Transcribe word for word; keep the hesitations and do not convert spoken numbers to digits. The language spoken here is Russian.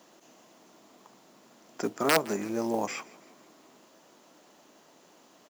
ты правда или ложь